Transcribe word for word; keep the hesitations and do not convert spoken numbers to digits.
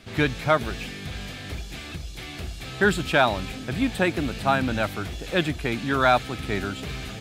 good coverage. Here's a challenge. Have you taken the time and effort to educate your applicators